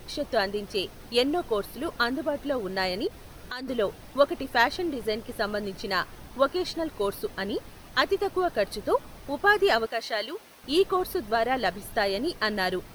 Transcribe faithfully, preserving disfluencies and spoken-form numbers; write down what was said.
భవిష్యత్తు అందించే ఎన్నో కోర్సులు అందుబాటులో ఉన్నాయని, అందులో ఒకటి ఫ్యాషన్ డిజైన్కి సంబంధించిన వొకేషనల్ కోర్సు అని, అతి తక్కువ ఖర్చుతో ఉపాధి అవకాశాలు ఈ కోర్సు ద్వారా లభిస్తాయని అన్నారు.